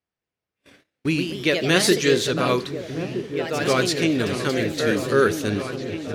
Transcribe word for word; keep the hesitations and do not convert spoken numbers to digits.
We get messages about God's kingdom coming to earth, and